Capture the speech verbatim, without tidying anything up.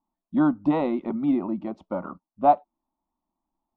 your day immediately gets better. That